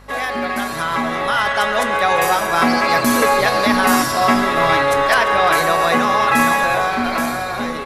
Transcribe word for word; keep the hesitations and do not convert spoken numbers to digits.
มาตำลงเจ้าวังวังอยากคือเสียงในหาตอนหน่อยจ้าจอยดอยนอน